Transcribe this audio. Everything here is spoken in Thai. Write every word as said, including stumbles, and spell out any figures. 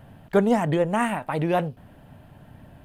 ก็เนี่ยเดือนหน้าปลายเดือน